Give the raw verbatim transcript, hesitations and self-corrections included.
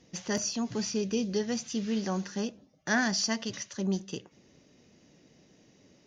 La station possédait deux vestibules d'entrée, un à chaque extrémité.